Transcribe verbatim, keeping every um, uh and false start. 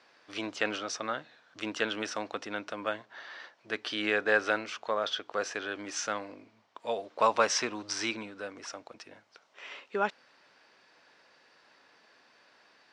vinte anos nacionais, vinte anos de missão no continente também. Daqui a dez anos, qual acha que vai ser a missão, ou qual vai ser o desígnio da missão continente? Eu acho